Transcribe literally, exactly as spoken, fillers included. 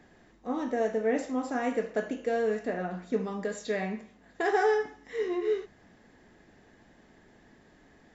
Oh, the the very small size, the petite girl with the humongous strength.